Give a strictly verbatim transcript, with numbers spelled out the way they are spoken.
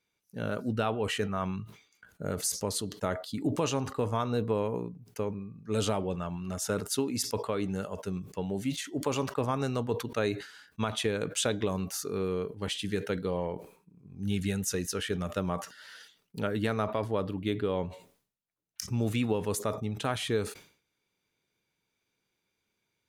udało się nam w sposób taki uporządkowany, bo to leżało nam na sercu i spokojny o tym pomówić. Uporządkowany, no bo tutaj macie przegląd właściwie tego mniej więcej, co się na temat Jana Pawła drugiego mówiło w ostatnim czasie.